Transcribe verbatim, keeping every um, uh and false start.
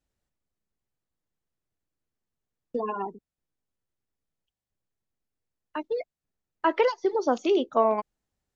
Claro. Aquí, acá lo hacemos así.